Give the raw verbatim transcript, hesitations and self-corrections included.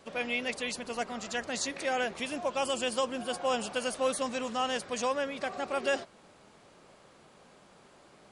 Zupełnie inne, chcieliśmy to zakończyć jak najszybciej, ale Kwidzyń pokazał, że jest dobrym zespołem, że te zespoły są wyrównane z poziomem i tak naprawdę